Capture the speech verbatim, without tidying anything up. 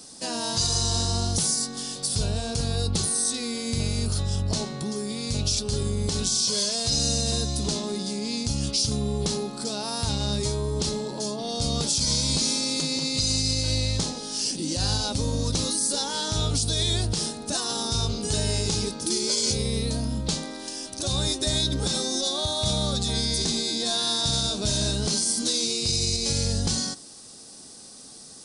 Серед усіх облич лише твої шукаю очі. Я буду завжди там, де і ти. Той день мелодія весни.